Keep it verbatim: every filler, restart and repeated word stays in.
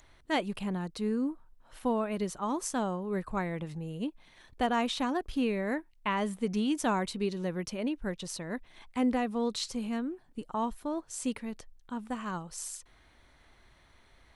that you cannot do, for it is also required of me that I shall appear as the deeds are to be delivered to any purchaser, and divulge to him the awful secret of the house.